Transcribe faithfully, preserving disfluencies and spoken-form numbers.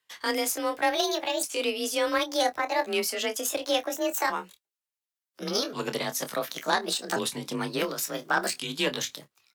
А для самоуправления провести ревизию магии подробнее в сюжете Сергея Кузнецова. Мне, благодаря оцифровке кладбищ, удалось найти могилу своих бабушки и дедушки.